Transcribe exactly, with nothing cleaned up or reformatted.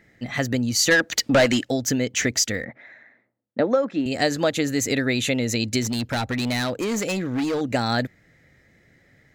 has been usurped by the ultimate trickster. Now, Loki, as much as this iteration is a Disney property now, is a real god.